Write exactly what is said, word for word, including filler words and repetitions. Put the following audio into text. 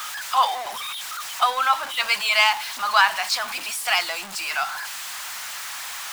O, o uno potrebbe dire, ma guarda, c'è un pipistrello in giro.